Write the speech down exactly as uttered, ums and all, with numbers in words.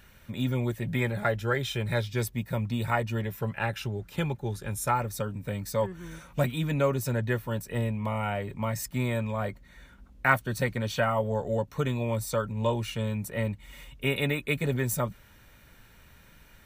even with it being a hydration, has just become dehydrated from actual chemicals inside of certain things. So mm-hmm. like even noticing a difference in my my skin, like after taking a shower or putting on certain lotions, and and it, it could have been something